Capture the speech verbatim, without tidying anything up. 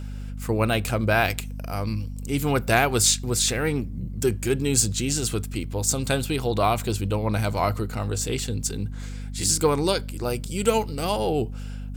for when I come back. Um, even with that, with, with sharing the good news of Jesus with people, sometimes we hold off because we don't want to have awkward conversations. And Jesus going, look, like, you don't know